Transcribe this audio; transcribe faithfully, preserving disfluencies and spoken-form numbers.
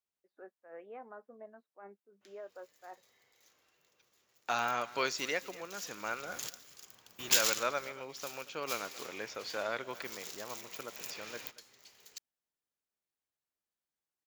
su estadía, más o menos, ¿cuántos días va a estar? Ah, pues iría como una semana y la verdad a mí me gusta mucho la naturaleza, o sea, algo que me llama mucho la atención de